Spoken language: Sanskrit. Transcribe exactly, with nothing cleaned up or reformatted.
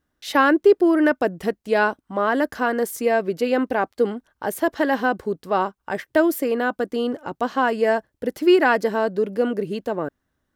शान्तिपूर्णपद्धत्या मालखानस्य विजयं प्राप्तुम् असफलः भूत्वा, अष्टौ सेनापतीन् अपहाय पृथ्वीराजः दुर्गं गृहीतवान्।